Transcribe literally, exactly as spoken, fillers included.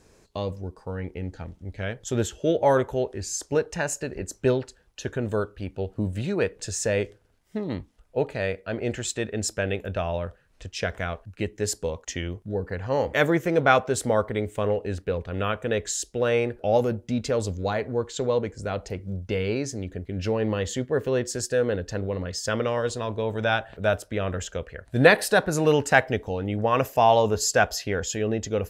of recurring income, okay? So this whole article is split tested. It's built to convert people who view it to say, hmm, okay, I'm interested in spending a dollar to check out, get this book to work at home. Everything about this marketing funnel is built. I'm not gonna explain all the details of why it works so well because that'll take days, and you can, can join my super affiliate system and attend one of my seminars and I'll go over that. That's beyond our scope here. The next step is a little technical and you wanna follow the steps here. So you'll need to go to